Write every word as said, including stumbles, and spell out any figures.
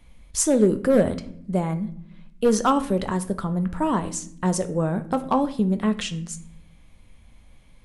Absolute good, then, is offered as the common prize, as it were, of all human actions.